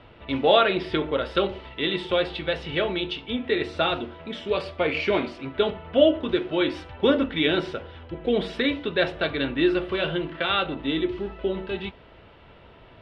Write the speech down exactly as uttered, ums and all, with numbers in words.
Embora em seu coração ele só estivesse realmente interessado em suas paixões. Então pouco depois, quando criança, o conceito desta grandeza foi arrancado dele por conta de